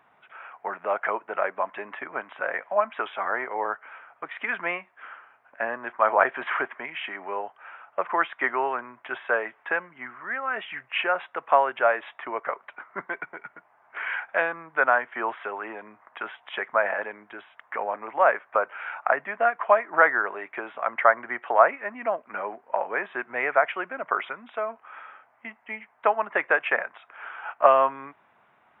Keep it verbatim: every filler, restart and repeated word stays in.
or the coat that I bumped into and say, oh, I'm so sorry, or excuse me. And if my wife is with me, she will, of course, giggle and just say, Tim, you realize you just apologized to a coat. And then I feel silly and just shake my head and just go on with life. But I do that quite regularly because I'm trying to be polite, and you don't know always. It may have actually been a person, so you, you don't want to take that chance. Um,